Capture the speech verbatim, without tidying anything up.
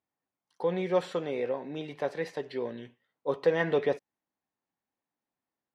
Con il rossonero milita tre stagioni, ottenendo piazzamenti